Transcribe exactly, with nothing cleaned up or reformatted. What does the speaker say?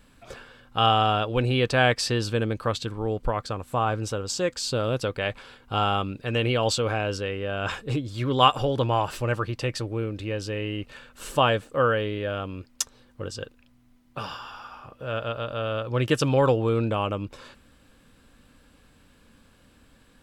Uh, when he attacks, his Venom-Encrusted Rule procs on a five instead of a six, so that's okay. Um, and then he also has a, uh, you lot hold him off whenever he takes a wound. He has a five, or a, um, what is it? Uh, uh, uh, uh, when he gets a mortal wound on him,